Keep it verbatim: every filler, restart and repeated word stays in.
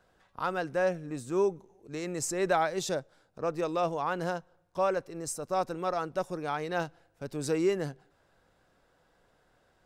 عمل ده للزوج، لأن السيدة عائشة رضي الله عنها قالت إن استطاعت المرأة أن تخرج عينها فتزينها